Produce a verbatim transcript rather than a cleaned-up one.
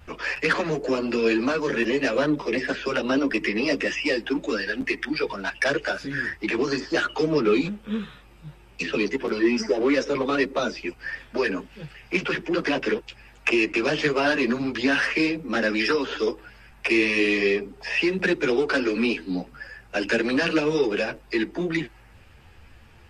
Es como cuando el mago René Laván con esa sola mano que tenía que hacía el truco delante tuyo con las cartas, sí, y que vos decías cómo lo hizo. Eso que el tipo lo decía, voy a hacerlo más despacio. Bueno, esto es puro teatro que te va a llevar en un viaje maravilloso que siempre provoca lo mismo. Al terminar la obra, el público